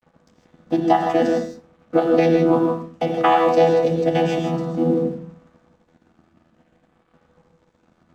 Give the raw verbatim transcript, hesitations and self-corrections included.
The Duchess, Rodrigo, and Argent International School.